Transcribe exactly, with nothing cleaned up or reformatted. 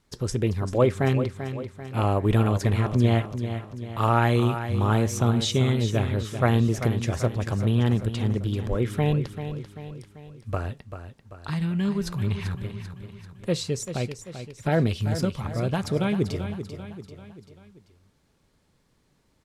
supposed to be her boyfriend. Uh, we don't know what's going to happen yet. I, my assumption is that her friend is going to dress up like a man and pretend to be a boyfriend. But I don't know what's going to happen. That's just like, if I were making a soap opera, that's what I would do.